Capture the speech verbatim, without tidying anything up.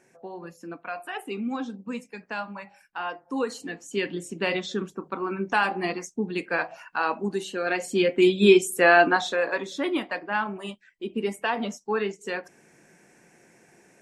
полностью на процессы. И, может быть, когда мы а, точно все для себя решим, что парламентарная республика а, будущего России – это и есть а, наше решение, тогда мы и перестанем спорить.